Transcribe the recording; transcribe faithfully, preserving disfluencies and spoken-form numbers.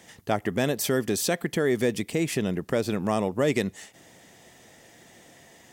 Doctor Bennett served as Secretary of Education under President Ronald Reagan